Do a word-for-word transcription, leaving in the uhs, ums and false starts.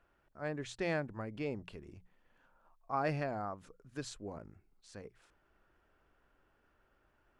I understand my game, Kitty. I have this one safe.